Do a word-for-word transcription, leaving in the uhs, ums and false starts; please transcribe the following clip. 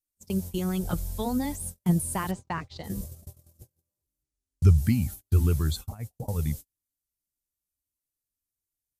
feeling of fullness and satisfaction. The beef delivers high-quality